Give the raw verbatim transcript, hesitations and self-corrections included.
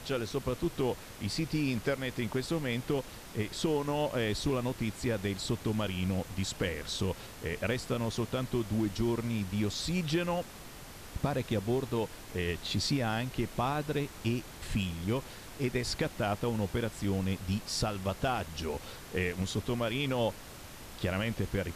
e soprattutto i siti internet in questo momento eh, sono eh, sulla notizia del sottomarino disperso. Eh, restano soltanto due giorni di ossigeno, pare che a bordo eh, ci sia anche padre e figlio ed è scattata un'operazione di salvataggio. Eh, un sottomarino chiaramente per